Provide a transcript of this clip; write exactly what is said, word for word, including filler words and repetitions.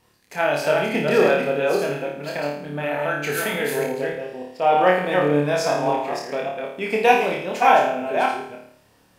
kind of stuff. You can do it, but it's going to it's gonna, it may hurt your fingers a little bit. So I'd recommend doing this on long rest, but you can definitely try it on an app.